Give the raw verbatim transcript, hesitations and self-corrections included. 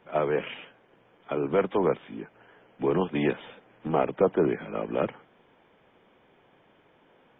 A ver, Alberto García, buenos días. Marta te dejará hablar.